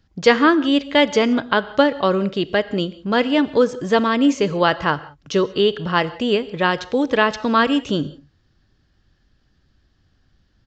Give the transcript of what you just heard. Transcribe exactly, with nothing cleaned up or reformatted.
जहाँगीर का जन्म अकबर और उनकी पत्नी मरियम उज़ ज़मानी से हुआ था, जो एक भारतीय राजपूत राजकुमारी थीं।